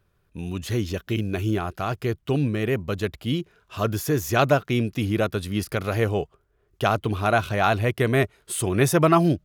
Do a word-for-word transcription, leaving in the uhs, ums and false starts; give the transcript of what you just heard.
मुझे यकीन नहीं आता कि तुम मेरे बजट की हद से ज़्यादा कीमती हीरा तजवीज़ कर रहे हो! क्या तुम्हारा ख़याल है कि मैं सोने से बना हूँ?